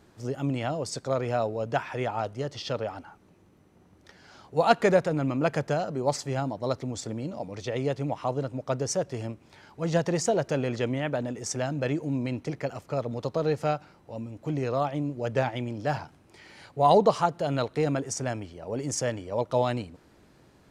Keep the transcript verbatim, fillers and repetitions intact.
أمنها واستقرارها ودحر عاديات الشر عنها. وأكدت أن المملكة بوصفها مظلة المسلمين ومرجعيتهم وحاضنة مقدساتهم وجهت رسالة للجميع بأن الإسلام بريء من تلك الأفكار المتطرفة ومن كل راع وداعم لها. وأوضحت أن القيم الإسلامية والإنسانية والقوانين